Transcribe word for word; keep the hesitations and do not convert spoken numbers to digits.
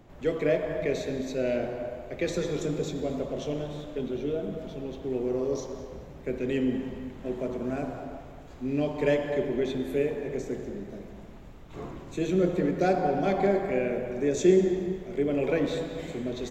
Jo crec que sense aquestes dues-centes cinquanta persones que ens ajuden, que són els col·laboradors que tenim al patronat, no crec que poguéssim fer aquesta activitat. Si és una activitat molt maca, que el dia cinc arriben els Reis,